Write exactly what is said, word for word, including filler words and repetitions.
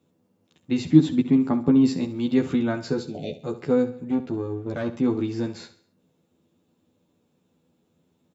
Disputes between companies and media freelancers may occur due to a variety of reasons.